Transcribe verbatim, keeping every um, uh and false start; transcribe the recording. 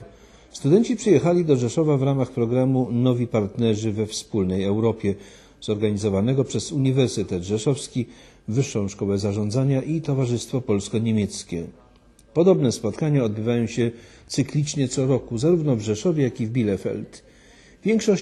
Studenci przyjechali do Rzeszowa w ramach programu Nowi Partnerzy we Wspólnej Europie, zorganizowanego przez Uniwersytet Rzeszowski, Wyższą Szkołę Zarządzania i Towarzystwo Polsko-Niemieckie. Podobne spotkania odbywają się cyklicznie co roku, zarówno w Rzeszowie, jak i w Bielefeld. Większość